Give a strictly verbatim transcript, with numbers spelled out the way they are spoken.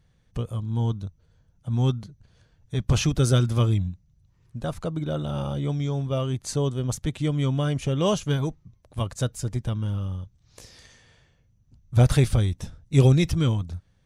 המאוד, המאוד פשוט הזה על דברים. דווקא בגלל היום-יום והריצות, ומספיק יום-יומיים, שלוש, והוא כבר קצת סתית מה... ואת חיפאית. עירונית מאוד.